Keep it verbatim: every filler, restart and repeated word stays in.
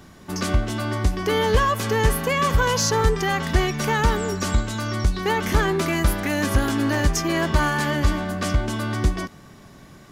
Die Luft ist hier frisch und erquickend. Wer krank ist, gesundet hier bald.